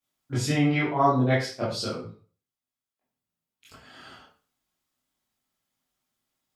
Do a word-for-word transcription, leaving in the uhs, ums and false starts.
to seeing you on the next episode.